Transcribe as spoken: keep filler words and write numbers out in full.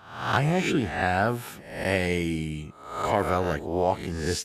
I actually have a Carvel like walk in this